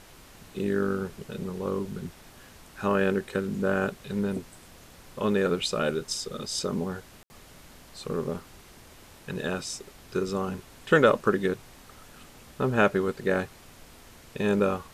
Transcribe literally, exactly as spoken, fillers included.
ear and the lobe and how I undercutted that, and then on the other side it's uh, similar, sort of a an S design. Turned out pretty good. I'm happy with the guy, and uh,